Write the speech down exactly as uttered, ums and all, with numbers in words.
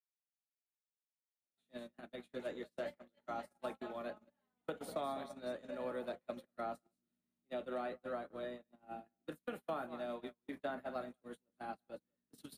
and kind of make sure that your set comes across like you want it. Put the songs in, a, in an order that comes across, you know, the right the right way. And, uh, but it's been fun, you know. We've we've done headlining tours in the past, but this was